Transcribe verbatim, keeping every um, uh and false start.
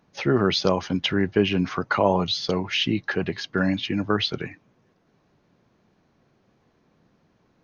threw herself into revision for college so she could experience university.